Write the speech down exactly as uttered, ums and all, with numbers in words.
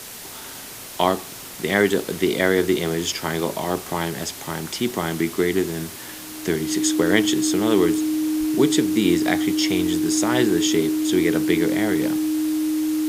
r the area of the area of the image triangle r prime s prime t prime be greater than thirty-six square inches. So in other words, which of these actually changes the size of the shape so we get a bigger area?